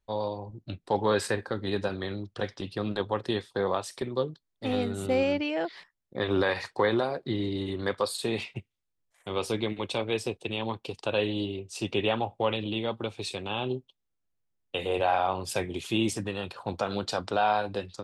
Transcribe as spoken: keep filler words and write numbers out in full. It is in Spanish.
o un poco de cerca, que yo también practiqué un deporte y fue básquetbol ¿En en, serio? en la escuela y me pasé, me pasó que muchas veces teníamos que estar ahí, si queríamos jugar en liga profesional, era un sacrificio, tenían que juntar mucha plata,